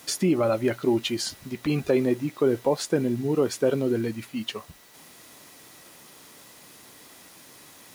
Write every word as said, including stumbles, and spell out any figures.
Stiva la Via Crucis, dipinta in edicole poste nel muro esterno dell'edificio.